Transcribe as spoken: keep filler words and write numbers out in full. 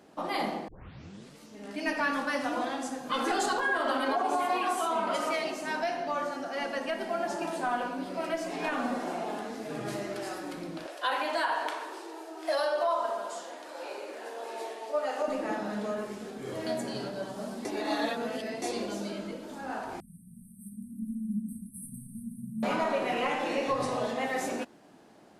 Ναι. Τι να κάνω, βέβαια, μόνο να σε... Αφιώσα πρώτα, για να πεις εσύ, Ελισάβετ, μπορείς να το... Ε, παιδιά, δεν μπορώ να σκύψω άλλο, μου έχει πονέσει η δουλειά μου. Αρκετά. Ε, ο επόμενος. Ωραία, εδώ τι κάνουμε τώρα. Κάτσε λίγο τώρα. Συγγνώμη. Ένα πινελάκι λίγο ξεχωρισμένα σημεία.